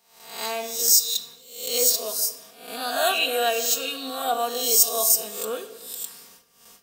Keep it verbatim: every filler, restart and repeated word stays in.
and lace works. In another video, I will show you more about the lace works and all.